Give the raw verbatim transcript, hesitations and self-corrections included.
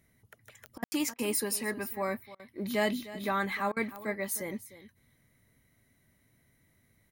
Plessy's case was heard before Judge John Howard Ferguson.